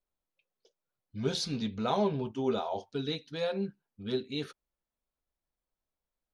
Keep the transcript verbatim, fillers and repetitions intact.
Müssen die blauen Module auch belegt werden? Will Eva